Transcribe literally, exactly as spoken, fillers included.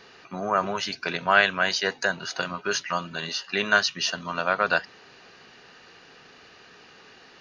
Mu uue muusikali maailma esietendus toimub just Londonis, linnas, mis on mulle väga tähtis.